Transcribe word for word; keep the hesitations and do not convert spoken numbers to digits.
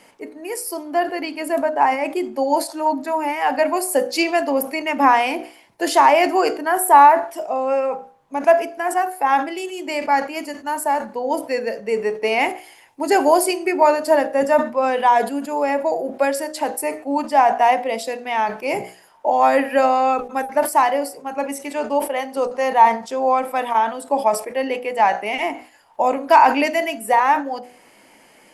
इतनी सुंदर तरीके से बताया है कि दोस्त लोग जो हैं अगर वो सच्ची में दोस्ती निभाएं तो शायद वो इतना साथ अ, मतलब इतना साथ फैमिली नहीं दे पाती है जितना साथ दोस्त दे दे दे देते हैं। मुझे वो सीन भी बहुत अच्छा लगता है जब अ, राजू जो है वो ऊपर से छत से कूद जाता है प्रेशर में आके। और अ, मतलब सारे उस मतलब इसके जो दो फ्रेंड्स होते हैं रैंचो और फरहान उसको हॉस्पिटल लेके जाते हैं और उनका अगले दिन एग्जाम होता